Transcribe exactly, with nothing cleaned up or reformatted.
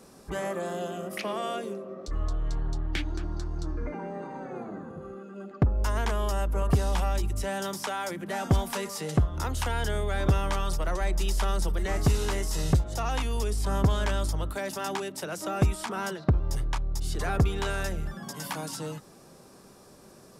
better for you. I know I broke your heart, you can tell I'm sorry, but that won't fix it. I'm trying to right my wrongs, but I write these songs hoping that you listen. Saw you with someone else, I'ma crash my whip till I saw you smiling. Should I be lying if I said